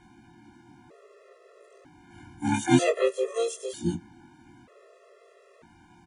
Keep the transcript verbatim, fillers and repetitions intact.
Наследие противной стихии.